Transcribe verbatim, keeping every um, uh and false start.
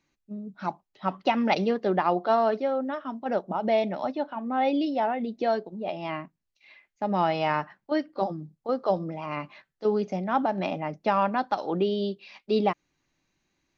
Ừm, học học chăm lại như từ đầu cơ chứ nó hông có được bỏ bê nữa, chứ không nó lấy lý do đó đi chơi cũng vậy à. Xong rồi, à, cuối cùng cuối cùng là tui sẽ nói ba mẹ là cho nó tự đi đi làm.